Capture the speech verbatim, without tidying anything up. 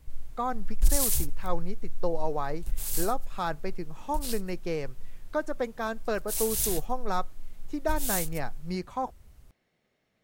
ก้อนพิกเซลสีเทานี้ติดตัวเอาไว้แล้วผ่านไปถึงห้องหนึ่งในเกมก็จะเป็นการเปิดประตูสู่ห้องลับที่ด้านในเนี่ยมีข้อ